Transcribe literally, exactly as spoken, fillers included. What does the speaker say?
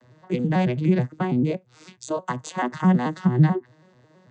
Indirectly रख पाएंगे। सो अच्छा खाना खाना